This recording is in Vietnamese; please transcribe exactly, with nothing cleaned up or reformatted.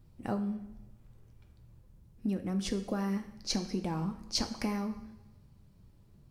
Ông... Nhiều năm trôi qua, trong khi đó Trọng Cao